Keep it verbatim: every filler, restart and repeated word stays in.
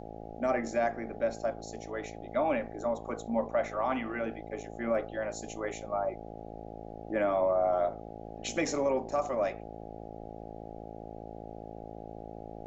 not exactly the best type of situation to be going in, because it almost puts more pressure on you, really, because you feel like you're in a situation like, you know, uh, it just makes it a little tougher. Like,